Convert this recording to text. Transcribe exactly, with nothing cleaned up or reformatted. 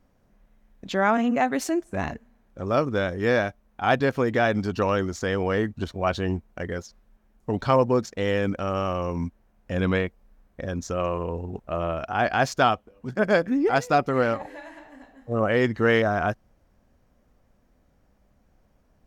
drawing ever since then. I love that. Yeah. I definitely got into drawing the same way, just watching, I guess, from comic books and um, anime. And so uh, I, I stopped. I stopped around well, eighth grade. I, I